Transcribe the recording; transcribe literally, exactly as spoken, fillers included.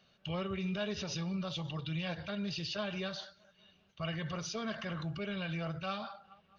poder brindar esas segundas oportunidades tan necesarias para que personas que recuperen la libertad